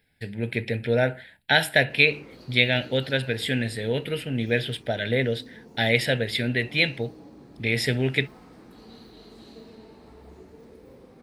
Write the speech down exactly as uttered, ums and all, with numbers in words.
el bloque temporal, hasta que llegan otras versiones de otros universos paralelos a esa versión de tiempo de ese bloque